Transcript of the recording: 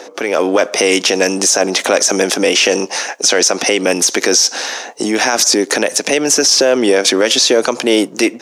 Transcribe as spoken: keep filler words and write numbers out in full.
putting up a web page and then deciding to collect some information, sorry, some payments, because you have to connect a payment system, you have to register your company.